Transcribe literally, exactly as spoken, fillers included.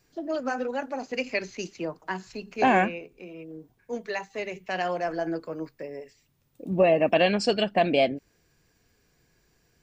Tengo que madrugar para hacer ejercicio, así que Ah, eh, un placer estar ahora hablando con ustedes. bueno, para nosotros también.